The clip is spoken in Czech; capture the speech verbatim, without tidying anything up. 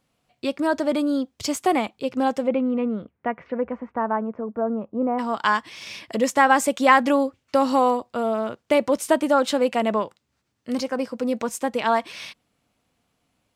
Jakmile to vedení přestane, jakmile to vedení není, tak z člověka se stává něco úplně jiného a dostává se k jádru toho, uh, té podstaty toho člověka, nebo neřekla bych úplně podstaty, ale